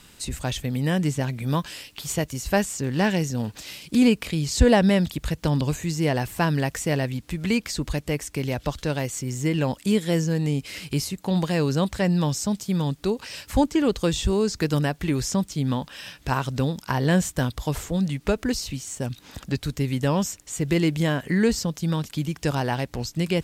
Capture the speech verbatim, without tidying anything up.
Suffrage féminin, des arguments qui satisfassent la raison. Il écrit « Ceux-là même qui prétendent refuser à la femme l'accès à la vie publique sous prétexte qu'elle y apporterait ses élans irraisonnés et succomberait aux entraînements sentimentaux, font-ils autre chose que d'en appeler au sentiment, pardon, à l'instinct profond du peuple suisse ?» De toute évidence, c'est bel et bien le sentiment qui dictera la réponse négative